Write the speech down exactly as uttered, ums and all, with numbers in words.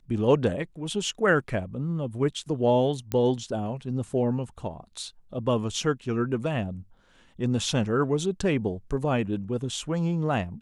Below deck was a square cabin of which the walls bulged out in the form of cots, above a circular divan. In the center was a table provided with a swinging lamp,